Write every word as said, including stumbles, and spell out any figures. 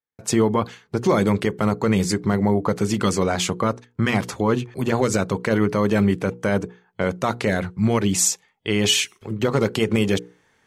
de tulajdonképpen akkor nézzük meg magukat az igazolásokat, mert hogy ugye hozzátok került, ahogy említetted, Tucker, Morris, és gyakorlatilag két négyes